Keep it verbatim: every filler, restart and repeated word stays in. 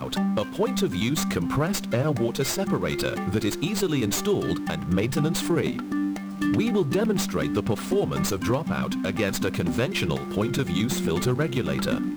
A point-of-use compressed air water separator that is easily installed and maintenance-free. We will demonstrate the performance of Dropout against a conventional point-of-use filter regulator.